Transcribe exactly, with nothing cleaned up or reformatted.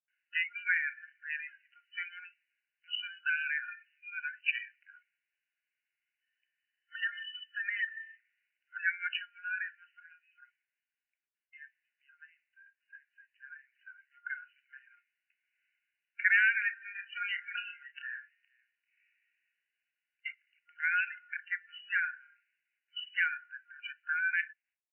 che il governo, le istituzioni possono dare al mondo della ricerca. Vogliamo sostenervi, vogliamo agevolare il vostro lavoro e ovviamente senza ingerenze nel giocare a somera. Creare le condizioni economiche e culturali perché possiate, possiate progettare